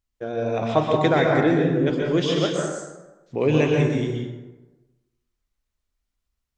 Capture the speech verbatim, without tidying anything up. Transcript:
احطه كده على الجريل انه ياخد وش بس. بقول لك ايه،